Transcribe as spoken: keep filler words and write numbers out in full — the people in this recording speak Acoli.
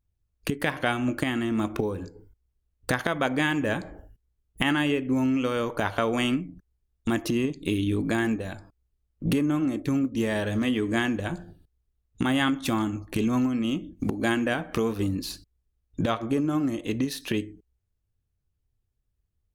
ki kaka mukene mapol. Kaka Baganda en aye dwong loyo kaka weng matye i Uganda. Ginong i tung dyere me Uganda mayam con kilwongo ni Buganda Province, dok ginong i district